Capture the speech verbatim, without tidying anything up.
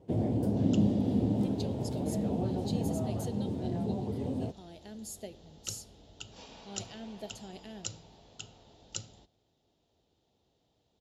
In John's Gospel, Jesus makes a number of what we call the I am statements. I am that I am.